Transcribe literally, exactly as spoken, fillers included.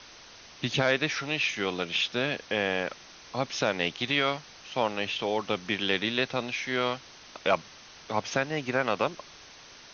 Hikayede şunu işliyorlar işte. E, hapishaneye giriyor. Sonra işte orada birileriyle tanışıyor. Ya hapishaneye giren adam